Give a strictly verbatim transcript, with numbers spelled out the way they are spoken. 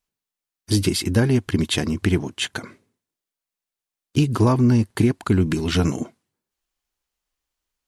Здесь и далее примечание переводчика. И, главное, крепко любил жену.